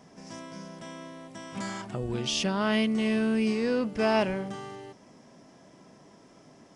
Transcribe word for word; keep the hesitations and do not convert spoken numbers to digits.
I wish I knew you better.